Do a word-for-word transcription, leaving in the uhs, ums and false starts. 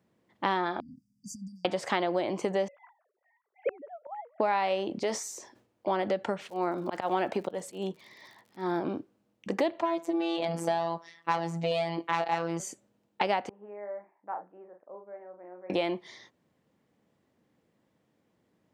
Um, so I just kind of went into this where I just wanted to perform. Like I wanted people to see um, the good parts of me. And so I was being, I, I was, I got to hear about Jesus over and over and over again.